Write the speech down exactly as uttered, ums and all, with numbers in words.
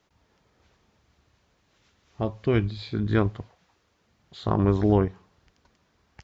а той диссидентов самый злой